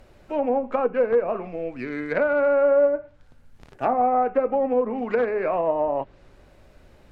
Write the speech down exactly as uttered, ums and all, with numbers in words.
Pour mon cadet, allons mon vieux, t'as des beaux mots roulés, ah.